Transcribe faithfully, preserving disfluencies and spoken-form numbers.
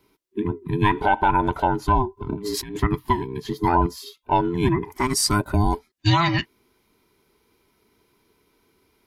your name pop out on the console. It's the same sort of thing. It's just now it's on the internet. That is so cool. Yeah.